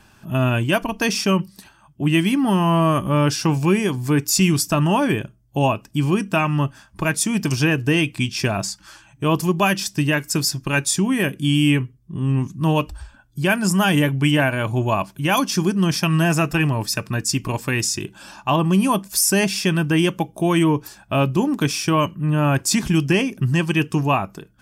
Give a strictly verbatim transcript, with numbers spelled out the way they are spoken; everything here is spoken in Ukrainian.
Я про те, що уявімо, що ви в цій установі, от, і ви там працюєте вже деякий час. І от ви бачите, як це все працює, і, ну от, я не знаю, як би я реагував. Я, очевидно, що не затримався б на цій професії. Але мені от все ще не дає покою думка, що цих людей не врятувати.